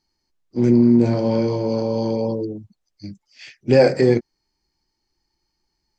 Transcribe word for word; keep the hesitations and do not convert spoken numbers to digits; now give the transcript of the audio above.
من آه، لا